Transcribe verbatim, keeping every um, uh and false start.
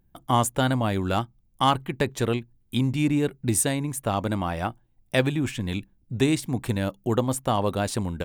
ആസ്ഥാനമായുള്ള architectural, interior designing സ്ഥാപനമായ എവല്യൂഷനിൽ ദേശ്മുഖിന് ഉടമസ്ഥാവകാശമുണ്ട്.